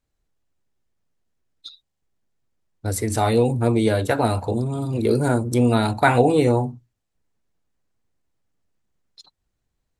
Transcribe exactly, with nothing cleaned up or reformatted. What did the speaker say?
Là xịn sòi luôn. Thôi bây giờ chắc là cũng dữ ha, nhưng mà có ăn uống gì không?